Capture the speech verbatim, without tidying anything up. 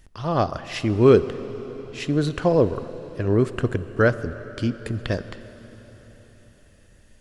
Ah, she would. She was a Tolliver, and Ruth took a breath of deep content.